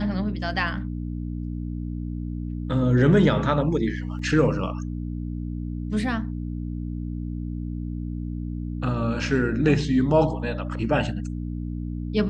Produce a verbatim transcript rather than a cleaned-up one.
可能会比较大。呃，人们养它的目的是什么？吃肉是吧？不是啊，呃，是类似于猫狗那样的陪伴性的。也不